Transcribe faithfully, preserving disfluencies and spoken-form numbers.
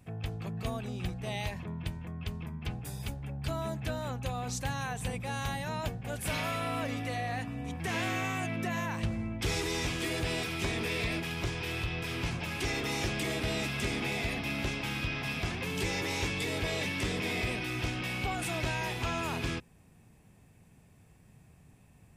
ここにいて混沌とした世界を覗いていたんだ。君君君君君君君君